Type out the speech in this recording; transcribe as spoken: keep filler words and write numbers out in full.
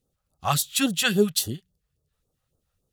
ଆଶ୍ଚର୍ଯ୍ୟ ହେଉଛି